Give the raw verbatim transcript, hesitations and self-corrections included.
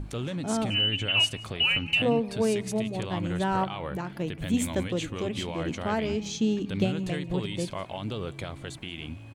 The limits can vary drastically from ten to sixty kilometers per hour, depending on which road you are driving. The military police are on the lookout for speeding.